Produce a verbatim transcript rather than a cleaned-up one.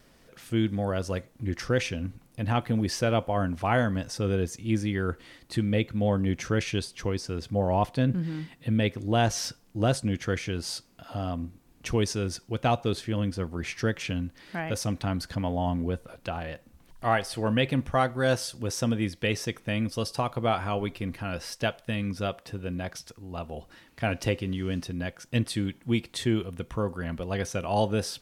food more as like nutrition, and how can we set up our environment so that it's easier to make more nutritious choices more often mm-hmm. and make less less nutritious um, choices without those feelings of restriction right. that sometimes come along with a diet. All right, so we're making progress with some of these basic things. Let's talk about how we can kind of step things up to the next level, kind of taking you into next into week two of the program. But like I said, all this